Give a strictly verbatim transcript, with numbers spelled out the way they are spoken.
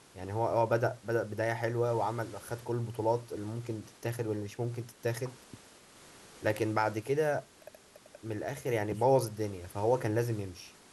يعني هو هو بدأ بدأ بداية حلوة، وعمل خد كل البطولات اللي ممكن تتاخد واللي مش ممكن تتاخد. لكن بعد كده من الآخر يعني بوظ الدنيا، فهو كان لازم يمشي.